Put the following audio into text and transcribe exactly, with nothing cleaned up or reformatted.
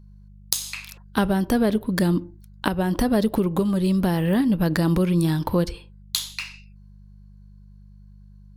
Abantu abari kugamba abantu abari ku rugo muri mbarara nibagamba Orunyankore.